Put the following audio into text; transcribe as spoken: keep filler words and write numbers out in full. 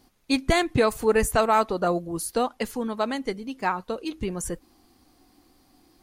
Il tempio fu restaurato da Augusto e fu nuovamente dedicato il primo settembre.